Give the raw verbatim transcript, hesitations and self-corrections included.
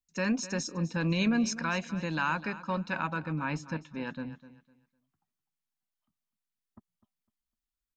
des Unternehmens greifende Lage konnte aber gemeistert werden.